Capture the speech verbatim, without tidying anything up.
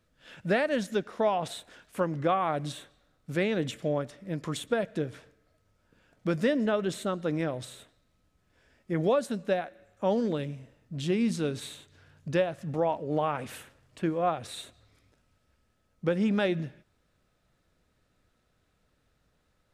That is the cross from God's vantage point and perspective. But then notice something else. It wasn't that only Jesus' death brought life to us, but he made